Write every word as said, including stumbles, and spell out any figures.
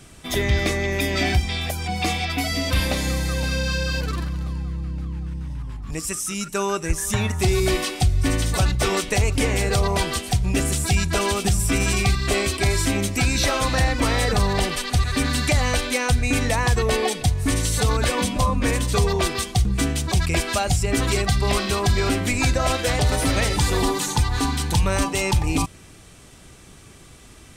Necesito decirte cuánto te quiero. Necesito decirte que sin ti yo me muero. Quédate a mi lado, solo un momento. Aunque pase el tiempo no me olvido de tus besos. Toma de mi